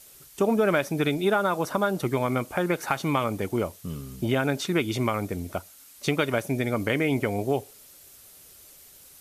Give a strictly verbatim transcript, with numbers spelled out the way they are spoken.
조금 전에 말씀드린 일 안하고 삼 안 적용하면 팔백사십만 원 되고요. 음. 이 안은 칠백이십만 원 됩니다. 지금까지 말씀드린 건 매매인 경우고